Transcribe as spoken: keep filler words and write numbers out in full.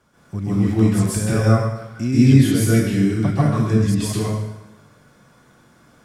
au niveau identitaire, et je sais que pas connaître l'histoire